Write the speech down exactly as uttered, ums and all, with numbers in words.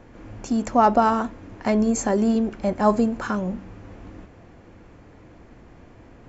Tee Tua Ba Aini Salim and Alvin Pang